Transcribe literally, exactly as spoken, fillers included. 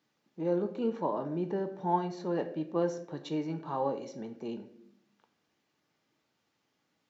we are looking for a middle point so that people's purchasing power is maintained